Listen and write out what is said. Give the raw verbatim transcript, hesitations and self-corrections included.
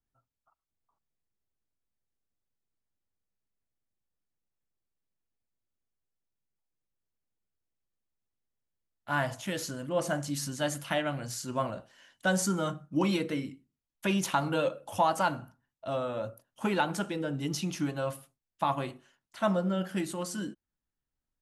哎，确实，洛杉矶实在是太让人失望了。但是呢，我也得非常的夸赞，呃，灰狼这边的年轻球员的发挥，他们呢可以说是。